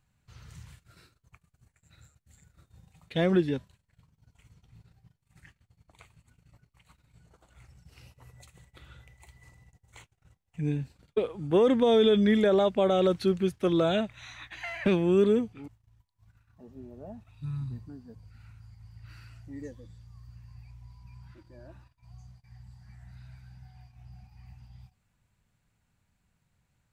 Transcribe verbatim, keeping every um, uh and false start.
काय म्हणजे బోరు బావిలో నీళ్ళు ఎలా పడాలో చూపిస్తున్నా ఊరు.